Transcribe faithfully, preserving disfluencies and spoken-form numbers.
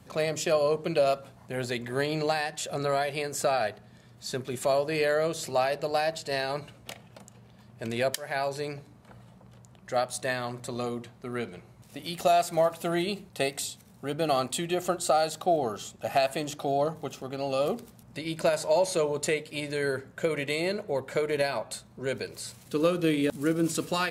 Clamshell opened up. There's a green latch on the right-hand side. Simply follow the arrow, slide the latch down, and the upper housing drops down to load the ribbon. The E-Class Mark three takes ribbon on two different size cores, a half-inch core, which we're going to load. The E-Class also will take either coated in or coated out ribbons. To load the ribbon supply